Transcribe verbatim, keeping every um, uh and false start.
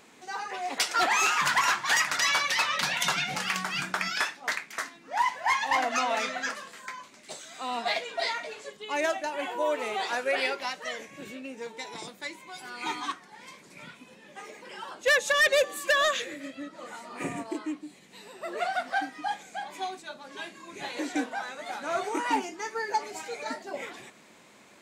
I hope that recorded. I really hope that did, because you need to get that on Facebook. Uh, Just shining star! I told you I've got no coordination. No way! It never understood that talk.